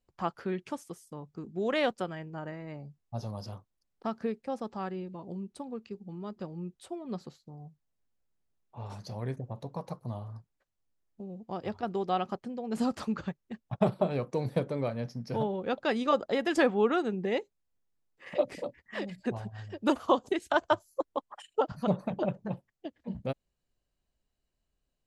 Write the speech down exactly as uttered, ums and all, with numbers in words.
다 긁혔었어. 그 모래였잖아, 옛날에. 맞아, 맞아. 다 긁혀서 다리 막 엄청 긁히고 엄마한테 엄청 혼났었어. 아, 진짜 어릴 때 다 똑같았구나. 어, 아, 아, 약간 너 나랑 같은 동네 살았던 거 아니야? 옆 동네였던 거 아니야, 진짜? 어, 약간 이거 애들 잘 모르는데? 아, 너 어디 살았어? 나